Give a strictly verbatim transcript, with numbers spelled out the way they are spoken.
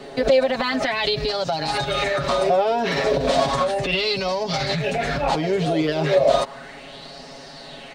Your favorite events, or how do you feel about it? Uh, today, no. But usually, yeah.